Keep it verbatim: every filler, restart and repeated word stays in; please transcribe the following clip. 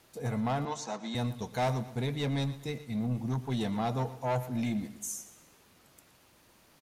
Los hermanos habían tocado previamente en un grupo llamado Off Limits.